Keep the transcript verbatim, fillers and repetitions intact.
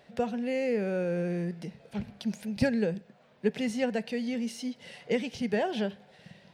Parler, euh, des, enfin, qui me donne le, le plaisir d'accueillir ici Éric Liberge,